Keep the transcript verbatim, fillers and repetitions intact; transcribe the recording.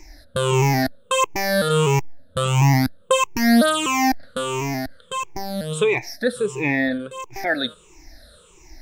So yes, this is in fairly